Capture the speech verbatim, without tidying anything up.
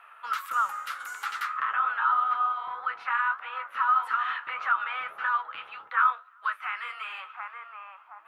On the floor. I don't know what y'all been told. Bitch, your mans know if you don't. What's happening?